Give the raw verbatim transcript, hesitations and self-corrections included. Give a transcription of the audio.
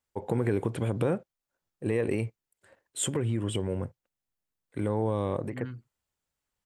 والكوميك اللي كنت بحبها اللي هي الايه، السوبر هيروز عموما، اللي هو دي كانت امم